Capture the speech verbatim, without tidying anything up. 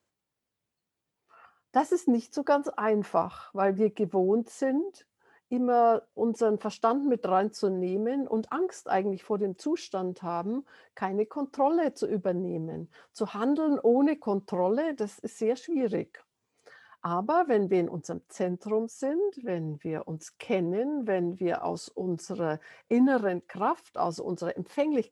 Das ist nicht so ganz einfach, weil wir gewohnt sind, immer unseren Verstand mit reinzunehmen und Angst eigentlich vor dem Zustand haben, keine Kontrolle zu übernehmen. Zu handeln ohne Kontrolle, das ist sehr schwierig. Aber wenn wir in unserem Zentrum sind, wenn wir uns kennen, wenn wir aus unserer inneren Kraft, aus unserer Empfänglichkeit